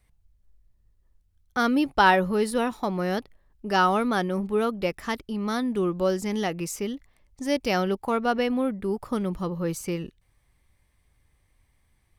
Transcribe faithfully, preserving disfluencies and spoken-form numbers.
আমি পাৰ হৈ যোৱাৰ সময়ত গাঁৱৰ মানুহবোৰক দেখাত ইমান দুৰ্বল যেন লাগিছিল যে তেওঁলোকৰ বাবে মোৰ দুখ অনুভৱ হৈছিল।